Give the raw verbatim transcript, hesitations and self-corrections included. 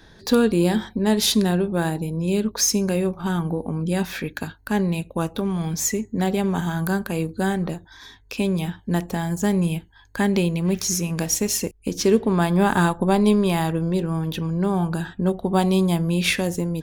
Victoria narishi Nalubaale niyo erikusingayo obuhango omuri Africa kandi neekwata omu nsi nari amahanga nka Uganda, Kenya na Tanzania kandi einemu ekizingasese ekirikumanywa ahakuba n'emyaro mirungi munonga n'okuba n'enyamaishwa z'emiti.